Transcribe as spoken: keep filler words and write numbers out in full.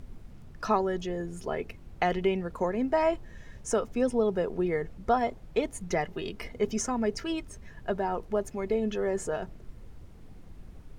college's like editing recording bay, so it feels a little bit weird, but it's dead week. If you saw my tweets about what's more dangerous, a